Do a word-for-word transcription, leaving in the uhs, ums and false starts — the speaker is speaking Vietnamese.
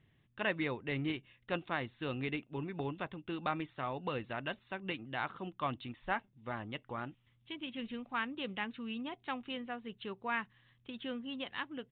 Các đại biểu đề nghị cần phải sửa Nghị định bốn mươi tư và Thông tư ba mươi sáu bởi giá đất xác định đã không còn chính xác và nhất quán. Trên thị trường chứng khoán, điểm đáng chú ý nhất trong phiên giao dịch chiều qua, thị trường ghi nhận áp lực